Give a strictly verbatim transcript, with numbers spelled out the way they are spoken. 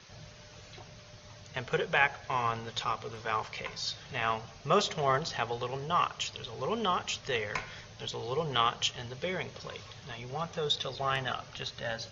and put it back on the top of the valve case. Now, most horns have a little notch. There's a little notch there. There's a little notch in the bearing plate. Now you want those to line up just as